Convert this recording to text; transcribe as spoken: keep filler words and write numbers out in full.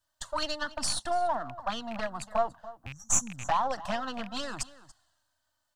tweeting up a storm, claiming there was, quote, valid counting abuse.